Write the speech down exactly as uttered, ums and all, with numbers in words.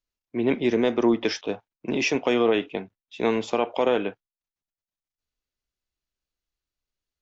Минем иремә бер уй төште: ни өчен кайгыра икән, син аны сорап кара әле.